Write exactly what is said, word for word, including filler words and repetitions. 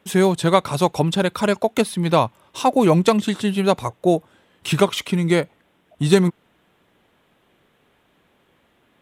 보세요. 제가 가서 검찰에 칼을 꺾겠습니다 하고 영장실질심사 받고 기각시키는 게 이재명